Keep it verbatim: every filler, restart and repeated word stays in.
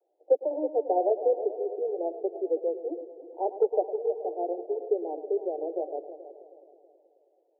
فتح فتاوی کے خصوصی مناسبت کی وجہ سے آپ کو فقیہ سہارنپور کے نام سے جانا جاتا تھا۔